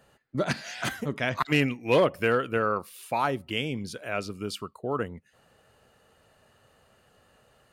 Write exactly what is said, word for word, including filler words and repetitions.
Okay. I mean, look, there there are five games as of this recording.